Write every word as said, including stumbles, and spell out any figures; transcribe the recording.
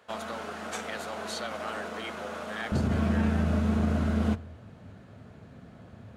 Lost over, I guess, over seven hundred people in an accident.